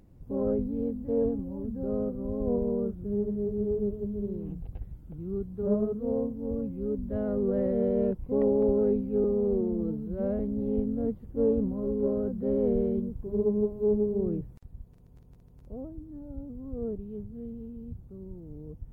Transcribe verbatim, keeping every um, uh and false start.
поїдемо дороги, ю дорогою далекою, за ніночкою молоденькою. Ой, на горі жито,